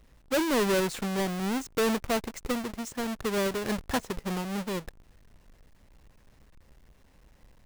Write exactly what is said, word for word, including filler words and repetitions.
When they rose from their knees, Bonaparte extended his hand to Werder and patted him on the head.